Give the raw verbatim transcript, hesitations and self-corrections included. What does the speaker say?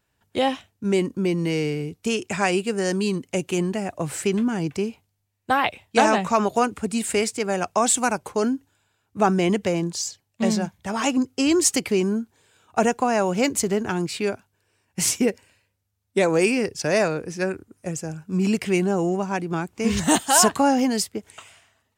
Ja. Men, men øh, det har ikke været min agenda at finde mig i det. Nej. Jeg har jo kommet rundt på de festivaler, også hvor der kun var mandebands. Mm. Altså, der var ikke en eneste kvinde. Og der går jeg jo hen til den arrangør og siger, jeg er jo ikke, så er jeg jo, så, altså, milde kvinder over har de magt, ikke? Så går jeg jo hen og siger,